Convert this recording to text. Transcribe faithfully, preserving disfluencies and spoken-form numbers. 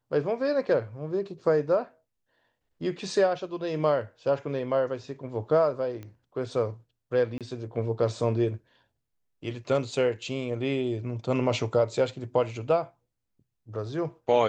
Mas vamos ver, né, cara? Vamos ver o que que vai dar. E o que você acha do Neymar? Você acha que o Neymar vai ser convocado? Vai com essa pré-lista de convocação dele? Ele estando certinho ali, não estando machucado, você acha que ele pode ajudar o Brasil?